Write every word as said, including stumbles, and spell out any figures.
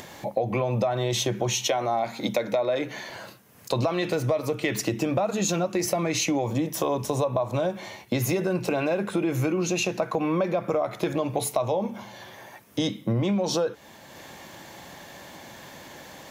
oglądanie się po ścianach i tak dalej, to dla mnie to jest bardzo kiepskie. Tym bardziej, że na tej samej siłowni, co, co zabawne, jest jeden trener, który wyróżnia się taką mega proaktywną postawą i mimo, że